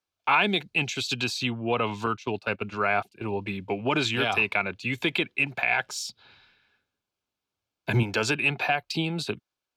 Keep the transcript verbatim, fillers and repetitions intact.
I'm interested to see what a virtual type of draft it will be, but what is your yeah. take on it? Do you think it impacts, I mean, does it impact teams?